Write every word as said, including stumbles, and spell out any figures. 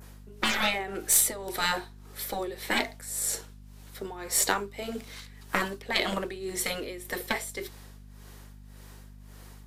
I M Silver Foil Effects for my stamping, and the plate I'm going to be using is the Festive